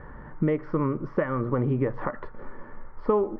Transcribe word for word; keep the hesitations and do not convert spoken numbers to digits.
make some sounds when he gets hurt. So